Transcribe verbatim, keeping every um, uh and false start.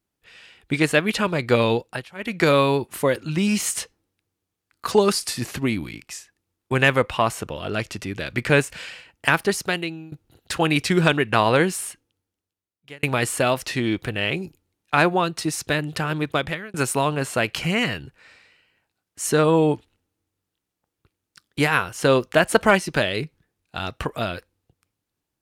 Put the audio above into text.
Because every time I go, I try to go for at least close to three weeks. Whenever possible, I like to do that. Because after spending two thousand two hundred dollars getting myself to Penang, I want to spend time with my parents as long as I can. So, yeah, so that's the price you pay. Uh, pr- uh,